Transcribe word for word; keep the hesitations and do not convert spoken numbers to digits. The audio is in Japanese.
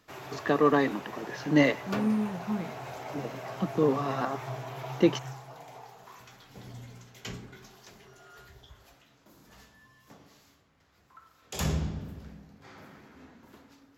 ノースカロライナとかですね、うん、はい、あとはテキ